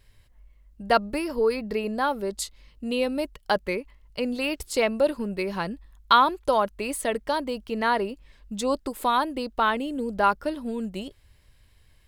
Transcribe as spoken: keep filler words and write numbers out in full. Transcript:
ਦੱਬੇ ਹੋਏ ਡਰੇਨਾਂ ਵਿੱਚ ਨਿਯਮਿਤ ਅਤੇ ਇਨਲੈੱਟ ਚੈਂਬਰ ਹੁੰਦੇ ਹਨ, ਆਮ ਤੌਰ 'ਤੇ ਸੜਕਾਂ ਦੇ ਕੀਨਾਰੇ, ਜੋ ਤੂਫਾਨ ਦੇ ਪਾਣੀ ਨੂੰ ਦਾਖਲ ਹੋਣ ਦੀ